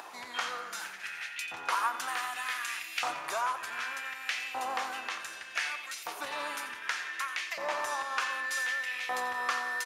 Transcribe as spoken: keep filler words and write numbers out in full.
I'm glad I forgot everything I ever learned.